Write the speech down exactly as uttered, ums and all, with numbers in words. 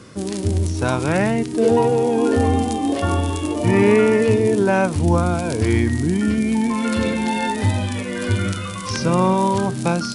s'arrête et la voix émue sans façon